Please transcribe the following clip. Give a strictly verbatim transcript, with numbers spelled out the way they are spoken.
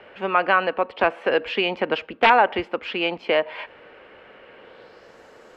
wymagany podczas przyjęcia do szpitala, czy jest to przyjęcie